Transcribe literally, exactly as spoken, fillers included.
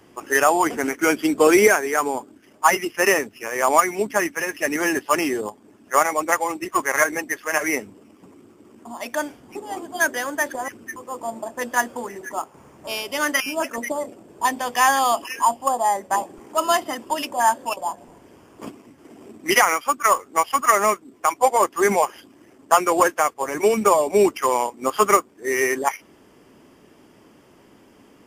se grabó y se mezcló en cinco días, digamos, hay diferencia, digamos, hay mucha diferencia a nivel de sonido. Se van a encontrar con un disco que realmente suena bien. Y con, yo quiero hacer una pregunta que un poco con respecto al público. Eh, tengo entendido que ustedes han tocado afuera del país. ¿Cómo es el público de afuera? Mirá, nosotros nosotros no tampoco estuvimos dando vueltas por el mundo mucho. Nosotros, eh, la